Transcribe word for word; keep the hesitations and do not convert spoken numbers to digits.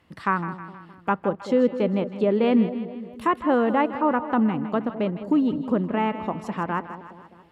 คังปรากฏชื่อเจเน็ตเยเลนถ้าเธอได้เข้ารับตำแหน่งก็จะเป็นผู้หญิงคนแรกของสหรัฐ